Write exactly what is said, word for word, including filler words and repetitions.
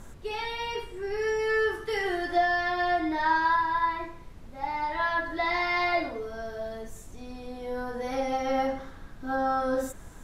Gave proof through the night that our plan was still there. Oh,